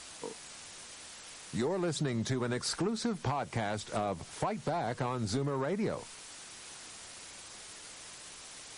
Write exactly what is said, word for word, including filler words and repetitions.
You're listening to an exclusive podcast of Fight Back on Zoomer Radio.